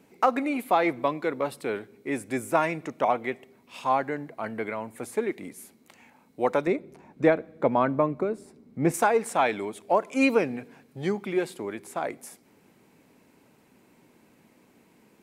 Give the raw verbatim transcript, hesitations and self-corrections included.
Agni five Bunker Buster is designed to target hardened underground facilities. What are they? They are command bunkers, missile silos, or even nuclear storage sites.